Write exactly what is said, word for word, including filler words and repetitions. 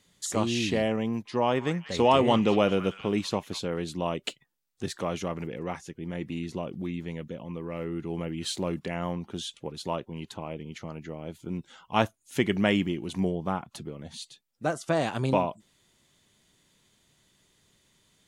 discuss See. sharing driving. They so did. I wonder whether the police officer is like, this guy's driving a bit erratically. Maybe he's like weaving a bit on the road, or maybe he's slowed down because what it's like when you're tired and you're trying to drive. And I figured maybe it was more that, to be honest. That's fair. I mean, but